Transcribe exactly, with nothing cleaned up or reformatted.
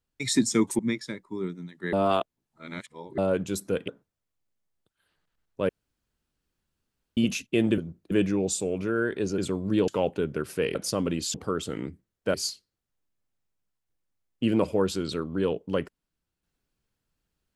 makes it so cool? Makes that cooler than the Great uh, National? Uh, just the like each individual soldier is is a real sculpted their face. That's somebody's person. That's even the horses are real. Like